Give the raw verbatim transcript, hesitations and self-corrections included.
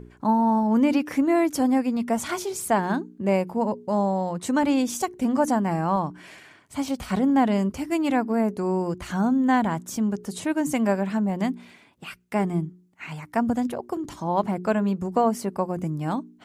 어, 오늘이 금요일 저녁이니까 사실상, 네, 고, 어, 주말이 시작된 거잖아요. 사실 다른 날은 퇴근이라고 해도 다음날 아침부터 출근 생각을 하면은 약간은, 아, 약간보단 조금 더 발걸음이 무거웠을 거거든요.